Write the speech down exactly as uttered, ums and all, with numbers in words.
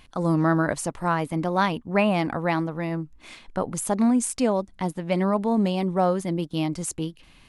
A low murmur of surprise and delight ran around the room, but was suddenly stilled as the venerable man rose and began to speak.